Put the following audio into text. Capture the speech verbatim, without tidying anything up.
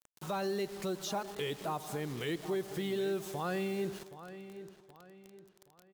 Have a little chat, it have to make we feel fine. Fine, fine, fine.